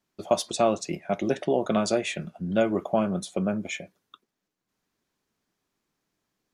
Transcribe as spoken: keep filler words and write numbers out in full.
of hospitality had little organisation and no requirements for membership.